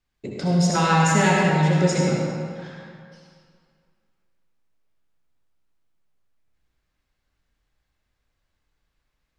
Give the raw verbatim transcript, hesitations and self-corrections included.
通宵啊，现在肯定是不行了。